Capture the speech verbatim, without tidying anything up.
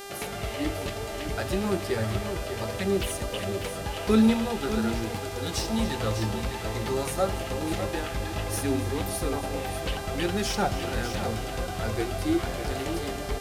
Одинокие они, под конец толь немного дорожит, лишнили должны, и глаза у тебя все умрут все равно. Мирный шаг, огоньки, огоньки.